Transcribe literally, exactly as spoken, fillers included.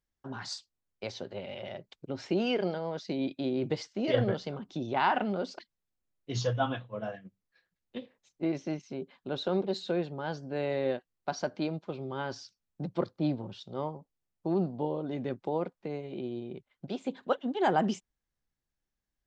más eso de lucirnos y, y Sí, es vestirnos y verdad. maquillarnos. Y se da mejor además. Sí, sí, sí. Los hombres sois más de pasatiempos más deportivos, ¿no? Fútbol y deporte y bici. Bueno, mira, la